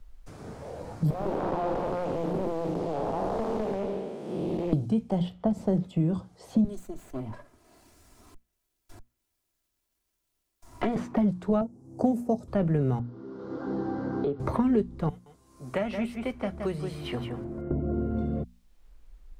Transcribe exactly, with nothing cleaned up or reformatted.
Et détache ta ceinture si nécessaire. Installe-toi confortablement et prends le temps d'ajuster ta position.